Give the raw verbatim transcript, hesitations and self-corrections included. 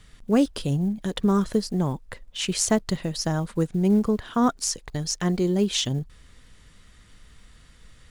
Waking at Martha's knock, she said to herself with mingled heart-sickness and elation,